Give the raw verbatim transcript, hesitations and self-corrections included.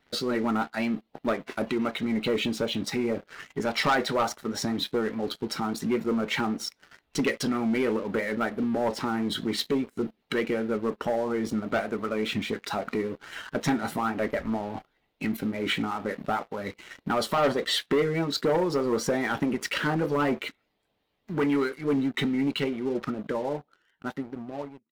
personally, when I aim, like I do my communication sessions here, is I try to ask for the same spirit multiple times to give them a chance to get to know me a little bit. And like the more times we speak, the bigger the rapport is and the better the relationship type deal. I tend to find I get more information out of it that way. Now, as far as experience goes, as I was saying, I think it's kind of like when you when you communicate, you open a door, and I think the more you